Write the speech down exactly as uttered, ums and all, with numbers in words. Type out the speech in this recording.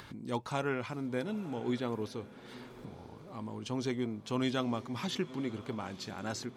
역할을 하는 데는 뭐 의장으로서 뭐 아마 우리 정세균 전 의장만큼 하실 분이 그렇게 많지 않았을